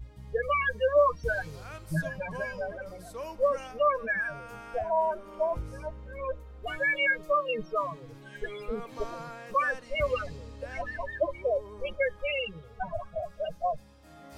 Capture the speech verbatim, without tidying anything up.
You're on the roadside. I'm so bold, so proud. What are you doing, son? You're my daddy. Daddy.